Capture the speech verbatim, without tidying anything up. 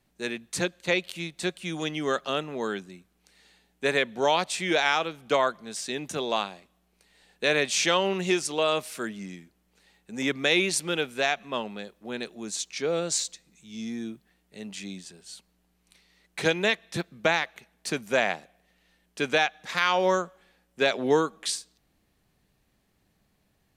that had took, take you, took you when you were unworthy, that had brought you out of darkness into light, that had shown his love for you, and the amazement of that moment when it was just you and Jesus. Connect back to that, to that power that works